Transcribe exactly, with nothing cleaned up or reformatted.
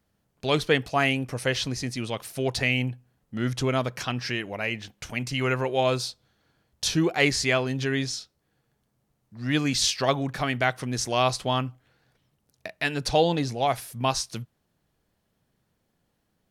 Bloke's been playing professionally since he was like fourteen. Moved to another country at what age? twenty, whatever it was. Two A C L injuries. Really struggled coming back from this last one. And the toll on his life must have...